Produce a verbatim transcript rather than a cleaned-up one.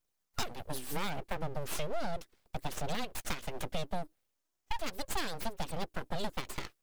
And it was very probable she would, because she liked chatting to people. They'd have the time for getting a proper look at her.